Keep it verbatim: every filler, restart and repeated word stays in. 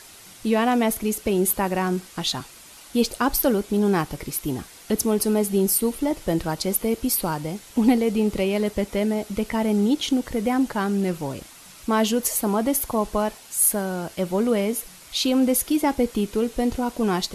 Ioana mi-a scris pe Instagram așa: ești absolut minunată, Cristina. Îți mulțumesc din suflet pentru aceste episoade, unele dintre ele pe teme de care nici nu credeam că am nevoie. Mă ajuți să mă descoper, să evoluez și îmi deschizi apetitul pentru a cunoaște